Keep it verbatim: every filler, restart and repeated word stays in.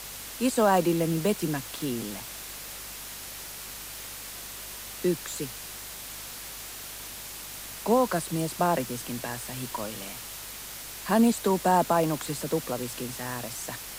Isoäidilleni Betty McKeelle. Yksi. Kookas mies baaritiskin päässä hikoilee. Hän istuu pääpainuksissa tuplaviskinsä ääressä.